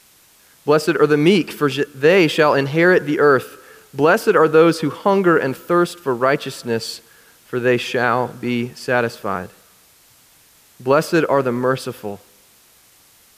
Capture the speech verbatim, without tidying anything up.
Blessed are the meek, for they shall inherit the earth. Blessed are those who hunger and thirst for righteousness, for they shall be satisfied. Blessed are the merciful,